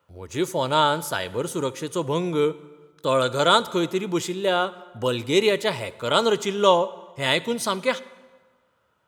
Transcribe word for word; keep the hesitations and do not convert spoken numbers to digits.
म्हज्या फोनांत सायबर सुरक्षेचो भंग तळघरांत खंय तरी बशिल्ल्या बल्गेरियाच्या हॅकरान रचिल्लो हें आयकून सामकें